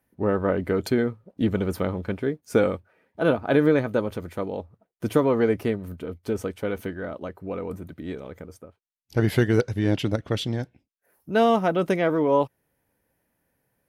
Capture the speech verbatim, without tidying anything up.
wherever I go to, even if it's my home country. So I don't know. I didn't really have that much of a trouble. The trouble really came from just like trying to figure out like what I wanted to be and all that kind of stuff. Have you figured that? Have you answered that question yet? No, I don't think I ever will.